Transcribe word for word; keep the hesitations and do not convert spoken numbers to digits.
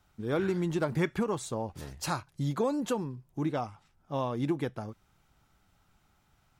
네, 열린민주당 대표로서 네. 자 이건 좀 우리가 어, 이루겠다.